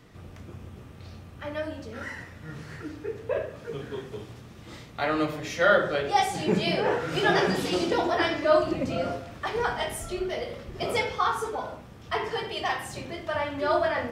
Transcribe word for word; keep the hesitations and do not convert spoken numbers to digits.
I know you do. I don't know for sure, but... Yes, you do. You don't have to say you don't when I know you do. I'm not that stupid. It's impossible. I could be that stupid, but I know when I'm